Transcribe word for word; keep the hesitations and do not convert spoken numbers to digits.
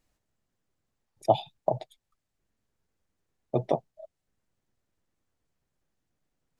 صح. حط. حط.